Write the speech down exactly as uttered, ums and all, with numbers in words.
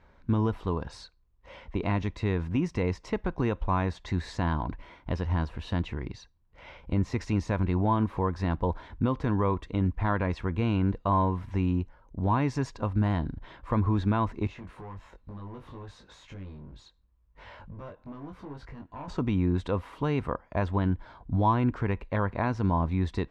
Mellifluous. The adjective these days typically applies to sound, as it has for centuries. In sixteen seventy-one, for example, Milton wrote in Paradise Regained of the wisest of men, from whose mouth issued forth mellifluous streams. But mellifluous can also be used of flavor, as when wine critic Eric Asimov used it